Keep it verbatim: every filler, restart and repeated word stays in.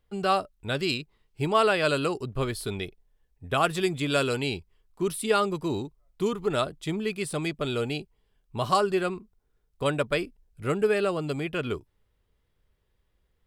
అలకనందా నది హిమాలయాలలో ఉద్భవిస్తుంది, డార్జిలింగ్ జిల్లాలోని కుర్సియాంగ్కు తూర్పున చిమ్లికి సమీపంలోని మహాల్దిరం కొండపై రెండువేల వంద మీటర్లు.